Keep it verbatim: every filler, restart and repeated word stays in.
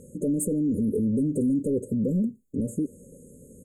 انت مثلا البنت اللي انت بتحبها ماشي